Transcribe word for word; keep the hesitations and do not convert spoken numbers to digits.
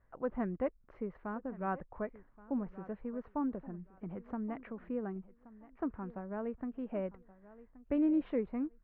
With him, Dick, says father, rather quick, almost as if he was fond of him and had some natural feeling. Sometimes I really think he had. Been any shooting?